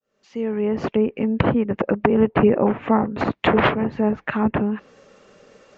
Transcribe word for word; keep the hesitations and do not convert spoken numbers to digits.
seriously impede the ability of farms to process cotton.